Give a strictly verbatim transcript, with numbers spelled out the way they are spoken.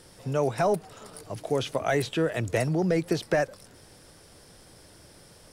No help, of course, for Eyster, and Ben will make this bet